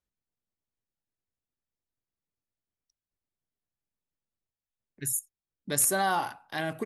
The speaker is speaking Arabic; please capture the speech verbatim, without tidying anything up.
بس بس انا انا كل